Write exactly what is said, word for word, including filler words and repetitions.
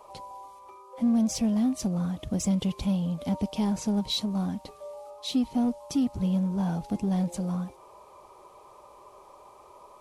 And when Sir Lancelot was entertained at the castle of Shalott, she fell deeply in love with Lancelot.